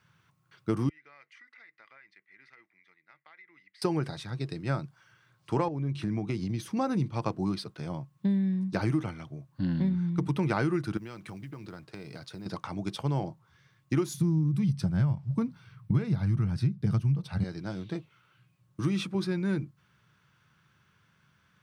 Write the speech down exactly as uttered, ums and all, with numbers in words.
그 루이가 출타했다가 이제 베르사유 궁전이나 파리로 입성을 다시 하게 되면 돌아오는 길목에 이미 수많은 인파가 모여 있었대요. 음. 야유를 하려고. 음. 그 보통 야유를 들으면 경비병들한테 야 쟤네 다 감옥에 쳐넣어 이럴 수도 있잖아요. 혹은 왜 야유를 하지? 내가 좀 더 잘해야 되나? 그런데 루이 십오 세는